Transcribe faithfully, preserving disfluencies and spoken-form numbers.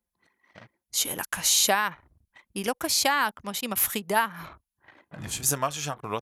שאלה קשה. היא לא קשה כמו שהיא מפחידה. אני חושב שזה משהו שאנחנו לא